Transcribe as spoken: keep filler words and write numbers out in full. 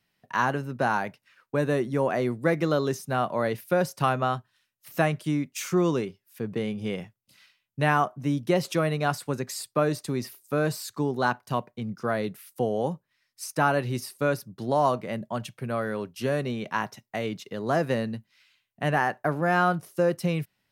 out of the bag. Whether you're a regular listener or a first-timer, thank you truly for being here. Now, the guest joining us was exposed to his first school laptop in grade four, started his first blog and entrepreneurial journey at age eleven, and at around thirteen,